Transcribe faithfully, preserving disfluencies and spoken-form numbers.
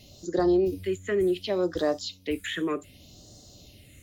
zgranie tej sceny nie chciały grać tej przemocy.